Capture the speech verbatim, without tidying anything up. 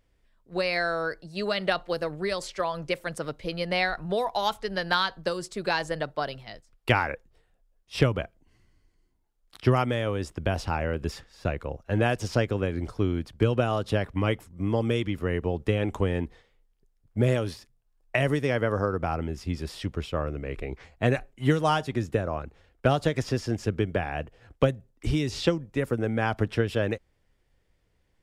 where you end up with a real strong difference of opinion there. More often than not, those two guys end up butting heads. Got it. Show bet. Jerod Mayo is the best hire of this cycle, and that's a cycle that includes Bill Belichick, Mike, well, maybe Vrabel, Dan Quinn. Mayo's, everything I've ever heard about him is he's a superstar in the making. And your logic is dead on. Belichick assistants have been bad, but he is so different than Matt Patricia. And